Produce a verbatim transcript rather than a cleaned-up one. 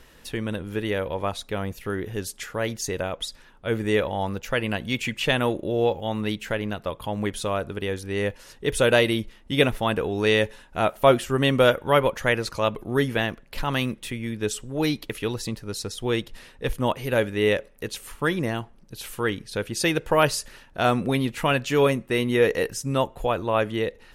two-minute video of us going through his trade setups over there on the Trading Nut YouTube channel or on the trading nut dot com website. The video's there. Episode eighty, you're going to find it all there. Uh, folks, remember, Robot Traders Club revamp coming to you this week, if you're listening to this this week. If not, head over there. It's free now. It's free. So if you see the price um, when you're trying to join, then you're, it's not quite live yet.